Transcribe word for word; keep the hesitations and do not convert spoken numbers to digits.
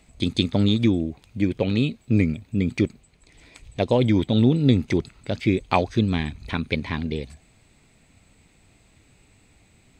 จริงๆตรงนี้อยู่อยู่ตรงนี้หนึ่ง หนึ่งจุดแล้วก็อยู่ตรงนู้นหนึ่งจุดก็คือเอาขึ้นมาทำเป็นทางเดิน